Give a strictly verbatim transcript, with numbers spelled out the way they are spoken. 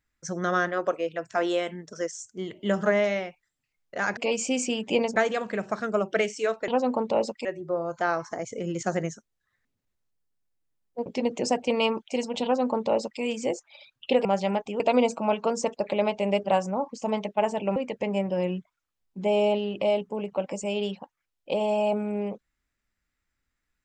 segunda mano porque es lo que está bien, entonces l- los re... Acá Ok, sí, sí, tienes diríamos que los fajan con los precios, pero razón con todo eso que tipo, ta, o sea, es- les hacen eso. tiene, o sea, tiene, tienes mucha razón con todo eso que dices. Creo que más llamativo que también es como el concepto que le meten detrás, ¿no? Justamente para hacerlo muy dependiendo del, del el público al que se dirija. Em,